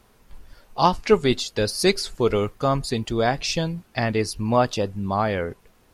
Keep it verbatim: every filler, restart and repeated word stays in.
After which the six-footer comes into action and is much admired.